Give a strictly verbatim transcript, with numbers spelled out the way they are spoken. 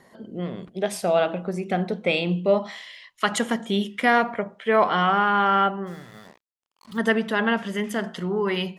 Mhmm, da sola per così tanto tempo, faccio fatica proprio a mhmm, ad abituarmi alla presenza altrui.